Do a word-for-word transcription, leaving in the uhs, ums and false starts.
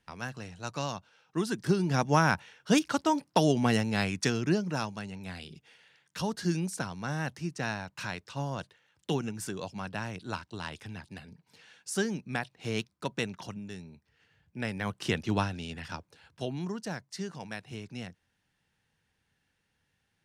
เอามากเลยแล้วก็รู้สึกทึ่งครับว่าเฮ้ยเขาต้องโตมายังไงเจอเรื่องราวมายังไงเขาถึงสามารถที่จะถ่ายทอดตัวหนังสือออกมาได้หลากหลายขนาดนั้นซึ่งแมทเฮกก็เป็นคนหนึ่งในแนวเขียนที่ว่านี้นะครับผมรู้จักชื่อของแมทเฮกเนี่ย